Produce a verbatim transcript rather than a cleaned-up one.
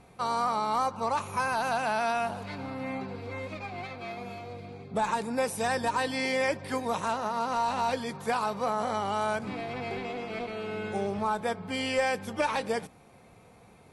مرحب بعد نسأل عليك وحالي تعبان وما دبيت بعدك